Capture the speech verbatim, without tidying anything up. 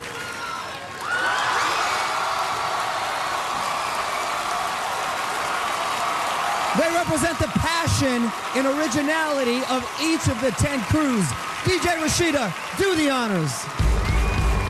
They represent the passion and originality of each of the ten crews. D J Rashida, do the honors.